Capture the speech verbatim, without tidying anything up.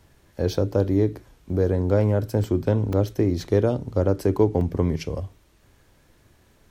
Esatariek beren gain hartzen zuten gazte hizkera garatzeko konpromisoa.